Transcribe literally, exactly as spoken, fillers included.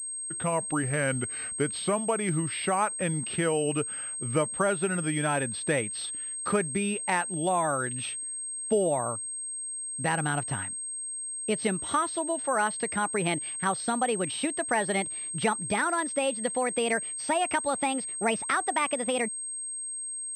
comprehend that somebody who shot and killed the President of the United States could be at large for that amount of time. It's impossible for us to comprehend how somebody would shoot the president, jump down on stage at the Ford Theater, say a couple of things, race out the back of the theater,